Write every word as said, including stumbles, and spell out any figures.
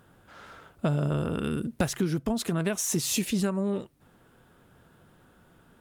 Euh, parce que je pense qu'à l'inverse, c'est suffisamment